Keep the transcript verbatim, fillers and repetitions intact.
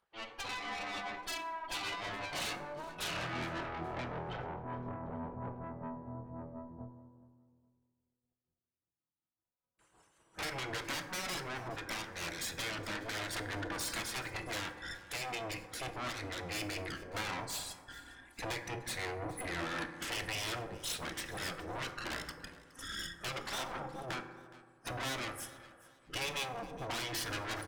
the darkness and that there's a specific uh, gaming keyboard and your gaming mouse connected to your J B M switch that work correctly. Now the problem with the amount of gaming mice and